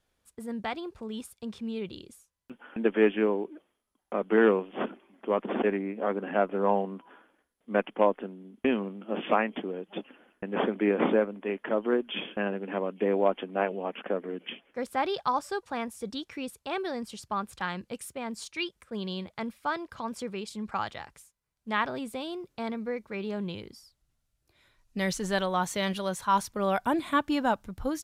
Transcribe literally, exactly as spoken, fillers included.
is embedding police in communities. Individual uh, bureaus throughout the city are going to have their own metropolitan noon assigned to it. And this is going to be a seven-day coverage, and they're going to have a day watch and night watch coverage. Garcetti also plans to decrease ambulance response time, expand street cleaning, and fund conservation projects. Natalie Zane, Annenberg Radio News. Nurses at a Los Angeles hospital are unhappy about proposed